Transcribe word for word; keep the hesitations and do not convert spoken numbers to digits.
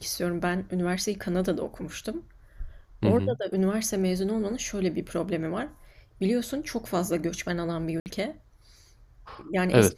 istiyorum. Ben üniversiteyi Kanada'da okumuştum. Hı hı. Orada da üniversite mezunu olmanın şöyle bir problemi var. Biliyorsun çok fazla göçmen alan bir ülke. Yani Evet.